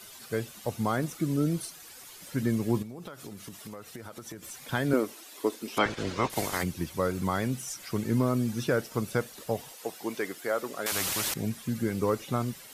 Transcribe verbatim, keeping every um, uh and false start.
recht auf Mainz gemünzt. Für den Rosenmontagsumzug zum Beispiel hat es jetzt keine kostensteigende Wirkung eigentlich, weil Mainz schon immer ein Sicherheitskonzept auch aufgrund der Gefährdung einer der größten Umzüge in Deutschland